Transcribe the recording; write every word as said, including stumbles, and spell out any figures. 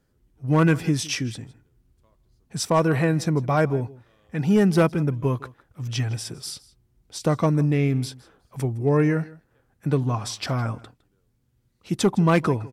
one of his choosing. His father hands him a Bible, and he ends up in the book of Genesis, stuck on the names of a warrior and a lost child. He took Michael,